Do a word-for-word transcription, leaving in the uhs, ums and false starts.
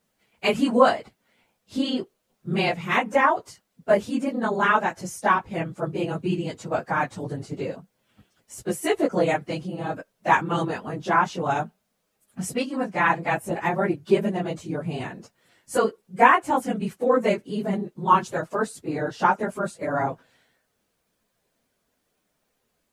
And he would. He may have had doubt, but he didn't allow that to stop him from being obedient to what God told him to do. Specifically, I'm thinking of that moment when Joshua was speaking with God and God said, I've already given them into your hand. So God tells him before they've even launched their first spear, shot their first arrow,